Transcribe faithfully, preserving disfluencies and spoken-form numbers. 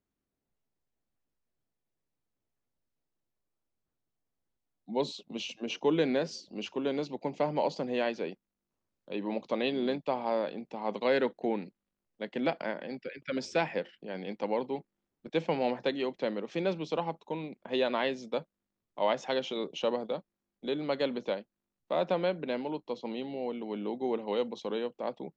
بص، مش مش كل الناس مش كل الناس بتكون فاهمة أصلا هي عايزة إيه. يبقوا مقتنعين إن أنت ه... أنت هتغير الكون. لكن لأ، أنت أنت مش ساحر، يعني أنت برضو بتفهم هو محتاج إيه وبتعمله. في ناس بصراحة بتكون هي أنا عايز ده، أو عايز حاجة ش- شبه ده للمجال بتاعي. فتمام، بنعمله التصاميم وال- واللوجو والهوية البصرية بتاعته.